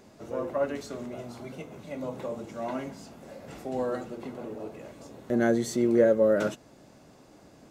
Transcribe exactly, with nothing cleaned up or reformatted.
For our project, so it means we came up with all the drawings for the people to look at. And as you see, we have our